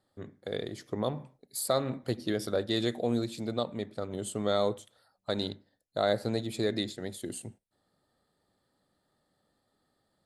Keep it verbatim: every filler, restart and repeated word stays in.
e, iş kurmam. Sen peki mesela gelecek on yıl içinde ne yapmayı planlıyorsun veyahut hani hayatında ne gibi şeyleri değiştirmek istiyorsun?